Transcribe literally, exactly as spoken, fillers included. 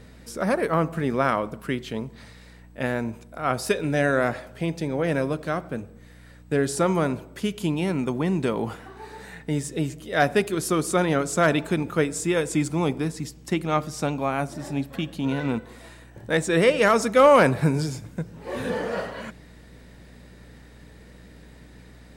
So I had it on pretty loud, the preaching, and I was sitting there uh, painting away, and I look up, and there's someone peeking in the window. He's, he's, I think it was so sunny outside, he couldn't quite see it, so he's going like this. He's taking off his sunglasses, and he's peeking in, and I said, "Hey, how's it going?"